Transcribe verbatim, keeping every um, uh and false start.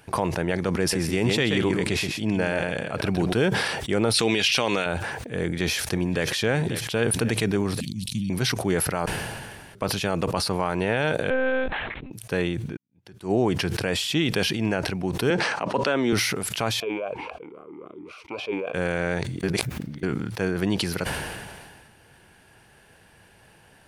kątem, jak dobre jest jej zdjęcie i lub jakieś inne atrybuty i one są umieszczone gdzieś w tym indeksie i wtedy, kiedy już wyszukuje frazę, patrzycie na dopasowanie tej tytułu i czy treści i też inne atrybuty, a potem już w czasie w czasie te wyniki zwracają